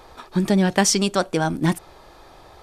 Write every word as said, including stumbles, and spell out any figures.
本当に私にとっては夏